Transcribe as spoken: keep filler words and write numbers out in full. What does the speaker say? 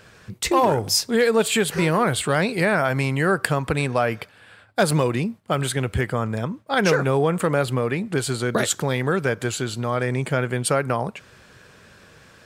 two oh, rooms. Let's just be honest, right? Yeah. I mean, you're a company like Asmodee. I'm just going to pick on them. I know sure. no one from Asmodee. This is a right. disclaimer that this is not any kind of inside knowledge.